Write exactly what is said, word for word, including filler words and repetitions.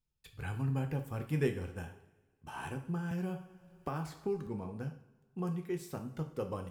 भ्रमणबाट फर्किँदै गर्दा भारतमा आएर पासपोर्ट गुमाउँदा म निकै सन्तप्त बनेँ।